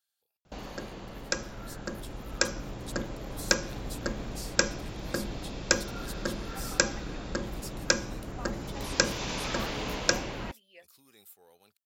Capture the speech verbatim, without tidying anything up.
including four oh one